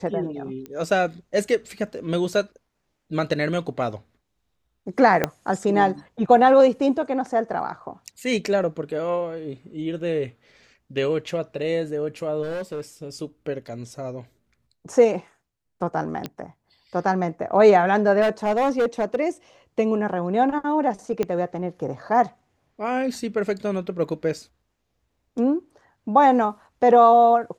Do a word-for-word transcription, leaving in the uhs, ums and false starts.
entretenido. Sí, o sea, es que fíjate, me gusta mantenerme ocupado. Claro, al final. Sí, Y con algo distinto que no sea el trabajo. sí, claro, porque hoy ir de, de ocho a tres, de ocho a dos es es súper cansado. Sí, totalmente, totalmente. Oye, hablando de ocho a dos y ocho a tres, tengo una reunión ahora, así que te voy a tener que dejar. Ay, sí, perfecto, no te preocupes. ¿M? Bueno, pero